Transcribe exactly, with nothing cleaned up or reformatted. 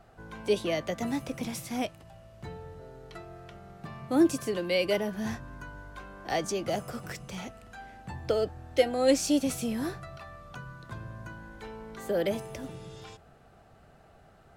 ぜひ温まってください。本日の銘柄は味が濃くてとっても美味しいですよ。それと